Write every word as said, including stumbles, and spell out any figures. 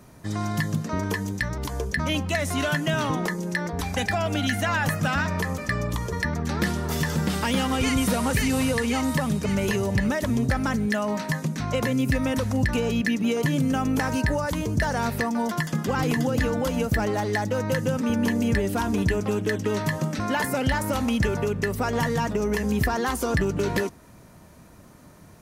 In case you don't know, they call me Disaster. I young in this song, see you young punk, may you, madam, come on now. Even if you made a bouquet, be a din number, equaling Tarafongo. Why were you, were you, falala, do do do, me, me, me, refa me, do do do do. Lasso, lasso, me, do do do, falala, do re, mi, falaso, do do do.